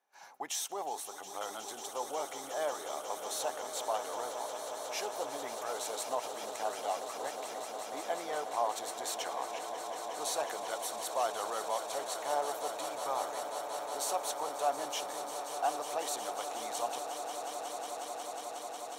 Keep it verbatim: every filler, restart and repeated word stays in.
which swivels the component into the working area of the second spider robot. Should the milling process not have been carried out correctly, the N E O part is discharged. The second Epson spider robot takes care of the deburring, the subsequent dimensioning, and the placing of the keys onto...